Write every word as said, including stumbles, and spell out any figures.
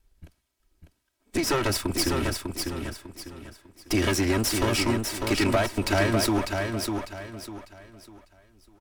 Wie soll das funktionieren? Das funktionieren? Die Resilienzforschung geht in weiten Teilen so, Teilen so, Teilen so, Teilen so.